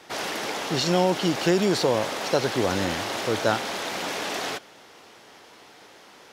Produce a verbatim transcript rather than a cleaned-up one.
石の大きい渓流層をした時はね、こういった